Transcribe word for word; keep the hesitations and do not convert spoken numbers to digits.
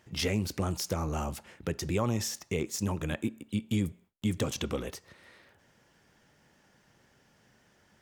James Blunt-style love, but to be honest, it's not going to... You, you've dodged a bullet.